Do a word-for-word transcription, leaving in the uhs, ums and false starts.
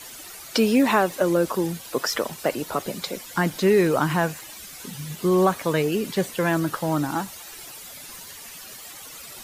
Do you have a local bookstore that you pop into? I do. I have, luckily, just around the corner,